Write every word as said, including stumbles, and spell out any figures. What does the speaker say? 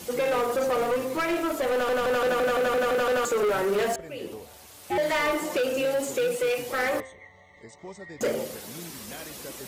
You can also follow me twenty-four seven on your screen. Till then, stay tuned, stay safe, thanks. Esposa de Diego Fermín Linares